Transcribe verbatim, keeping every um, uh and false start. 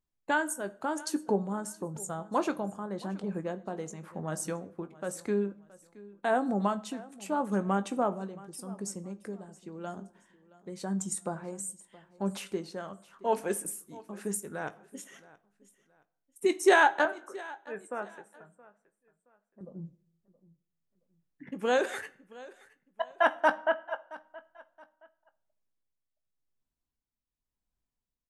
Quand, ça- quand tu commences comme ça, moi je comprends les gens qui ne regardent pas les informations ou- parce que à un moment, tu, tu as vraiment, tu vas avoir l'impression que ce n'est que la violence. Les gens disparaissent, on tue les gens, on fait ceci, on fait cela. Si tu as un... C'est ça, c'est ça. Bref.